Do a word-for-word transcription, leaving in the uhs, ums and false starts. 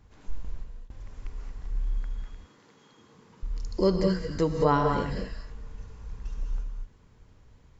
отдых в дубае